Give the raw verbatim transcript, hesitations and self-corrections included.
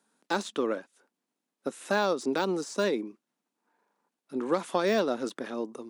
Astoreth, a thousand and the same, and Raphaela has beheld them.